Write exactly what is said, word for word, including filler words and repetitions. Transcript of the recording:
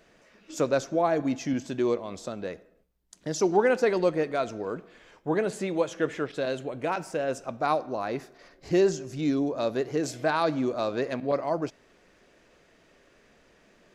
So that's why we choose to do it on Sunday. And so we're going to take a look at God's Word. We're going to see what Scripture says, what God says about life, His view of it, His value of it, and what our